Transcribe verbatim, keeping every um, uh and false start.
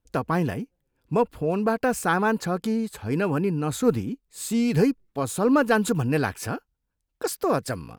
तपाईँलाई म फोनबाट सामान छ कि छैन भनी नसोधी सिधै पसलमा जान्छु भन्ने लाग्छ? कस्तो अचम्म!